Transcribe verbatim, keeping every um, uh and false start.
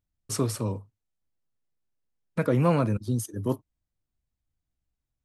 そうそう。なんか今までの人生でぼ